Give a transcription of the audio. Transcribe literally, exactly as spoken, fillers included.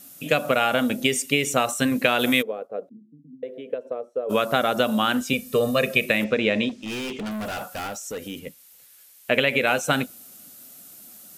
का प्रारंभ किसके शासनकाल में हुआ था? का शासन हुआ था राजा मानसिंह तोमर के टाइम पर, यानी एक नंबर आपका सही है। अगला कि राजस्थान